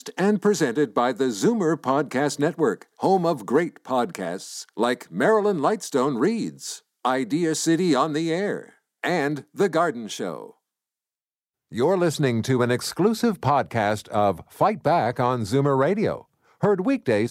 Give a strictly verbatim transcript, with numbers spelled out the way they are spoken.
and presented by the Zoomer Podcast Network, home of great podcasts like Marilyn Lightstone Reads, Idea City on the Air, and The Garden Show. You're listening to an exclusive podcast of Fight Back on Zoomer Radio, heard weekdays